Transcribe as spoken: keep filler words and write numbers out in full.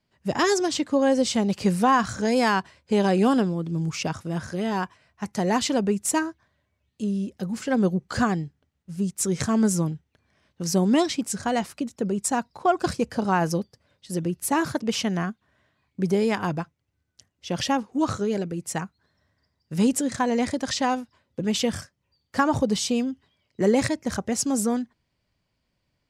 ואז מה שקורה זה שהנקבה אחרי ההיריון המאוד ממושך, ואחרי ההטלה של הביצה, היא, הגוף שלה מרוקן, והיא צריכה מזון. וזה אומר שהיא צריכה להפקיד את הביצה הכל כך יקרה הזאת, שזה ביצה אחת בשנה, בידי האבא, שעכשיו הוא אחראי על הביצה, והיא צריכה ללכת עכשיו, במשך כמה חודשים, ללכת לחפש מזון,